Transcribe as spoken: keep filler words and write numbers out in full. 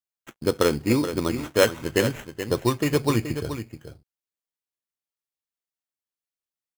de parentiu, de magistrats, de temps, de culte i de política.